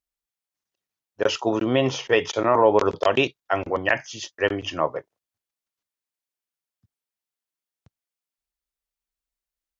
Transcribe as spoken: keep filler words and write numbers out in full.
Descobriments fets en el laboratori han guanyat sis premis Nobel.